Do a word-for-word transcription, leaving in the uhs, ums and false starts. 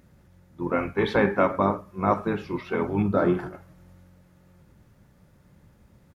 Durante esa etapa nace su segunda hija.